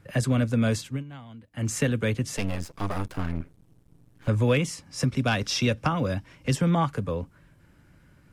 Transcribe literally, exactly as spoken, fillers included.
as one of the most renowned and celebrated singers of our time. Her voice, simply by its sheer power, is remarkable.